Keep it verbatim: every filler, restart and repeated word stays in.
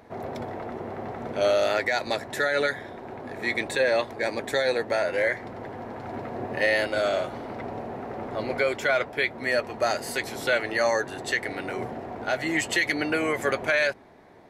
Uh, I got my trailer, if you can tell, got my trailer back there, and uh, I'm gonna go try to pick me up about six or seven yards of chicken manure. I've used chicken manure for the past